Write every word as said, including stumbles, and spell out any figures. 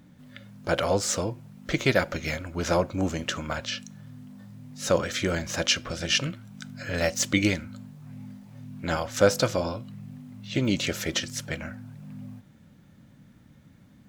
but also pick it up again without moving too much. So if you're in such a position, let's begin. Now, first of all, you need your fidget spinner.